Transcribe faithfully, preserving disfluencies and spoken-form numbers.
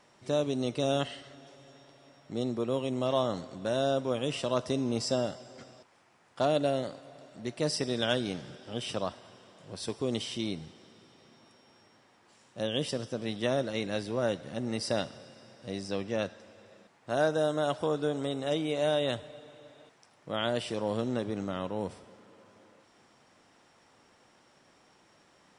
كتاب النكاح من بلوغ المرام. باب عشرة النساء. قال بكسر العين عشرة وسكون الشين، أي عشرة الرجال أي الأزواج، النساء أي الزوجات. هذا مأخوذ من أي آية؟ وعاشروهن بالمعروف.